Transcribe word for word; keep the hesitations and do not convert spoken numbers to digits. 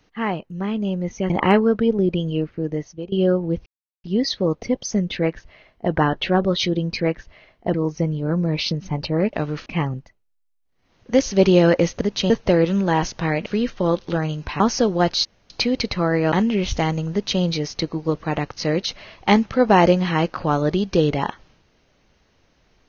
Hi, my name is Yan and I will be leading you through this video with useful tips and tricks about troubleshooting tricks tools in your immersion center account. This video is the, the third and last part of Default Learning Path. Also watch two tutorials understanding the changes to Google Product Search and providing high quality data.